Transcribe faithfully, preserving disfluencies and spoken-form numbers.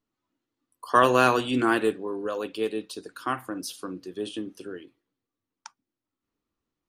Carlisle United were relegated to the Conference from Division Three.